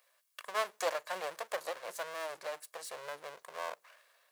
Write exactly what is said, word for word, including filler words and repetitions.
como en tierra caliente, perdón, esa no es la expresión, más bien como